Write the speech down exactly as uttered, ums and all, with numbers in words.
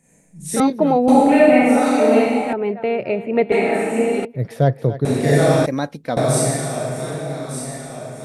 Sí, ¿no? Como un geométricamente, eh, simétrico. exacto, que que es la matemática básica.